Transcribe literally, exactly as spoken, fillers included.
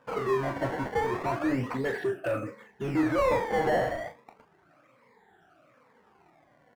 et notre système de santé est inacceptable. Il développe un standard